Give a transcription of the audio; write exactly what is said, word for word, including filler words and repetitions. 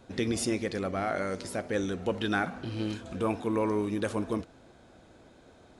technicien qui était là-bas euh, qui s'appelle Bob Denard. Mm-hmm. Donc lolo ñu defoon